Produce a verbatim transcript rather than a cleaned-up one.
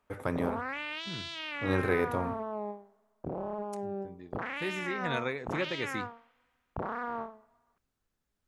español, Hmm, en el reggaetón. entendido. Sí, sí, sí, en el regga- fíjate que sí.